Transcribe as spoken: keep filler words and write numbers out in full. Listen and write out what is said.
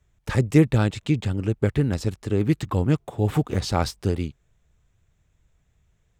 تھدِ ڈانچہٕ كہِ جنگلہٕ پیٹھٕ نظر تر٘ٲوِتھ گوٚو مےٚ خوفُك احساس طٲری ۔